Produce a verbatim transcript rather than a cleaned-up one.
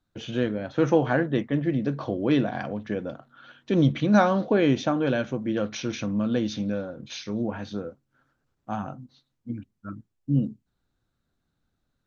是这个呀，所以说我还是得根据你的口味来，我觉得，就你平常会相对来说比较吃什么类型的食物，还是啊，嗯嗯嗯